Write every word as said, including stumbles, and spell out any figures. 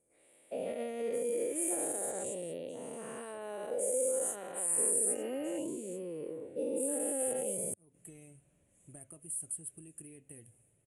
Okay, backup is successfully created.